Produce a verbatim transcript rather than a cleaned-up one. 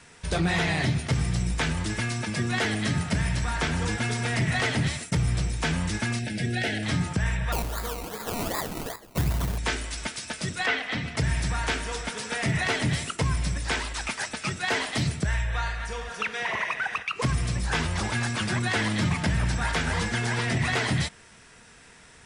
The man.